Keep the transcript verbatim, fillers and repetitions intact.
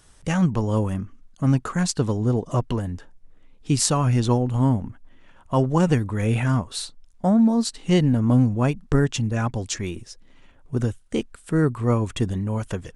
Down below him, on the crest of a little upland, he saw his old home, a weather-gray house, almost hidden among white birch and apple trees, with a thick fir grove to the north of it.